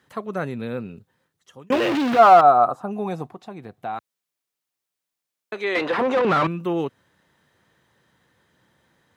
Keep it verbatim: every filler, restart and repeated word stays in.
타고 다니는 전용기가 상공에서 포착이 됐다. 이제 함경남도